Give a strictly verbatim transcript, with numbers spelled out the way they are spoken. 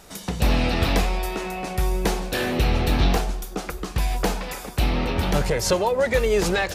Okay, so what we're going to use next